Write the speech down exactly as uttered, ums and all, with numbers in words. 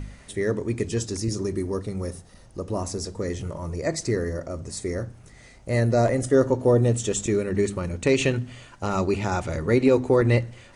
sphere, but we could just as easily be working with Laplace's equation on the exterior of the sphere. And uh, in spherical coordinates, just to introduce my notation, uh, we have a radial coordinate,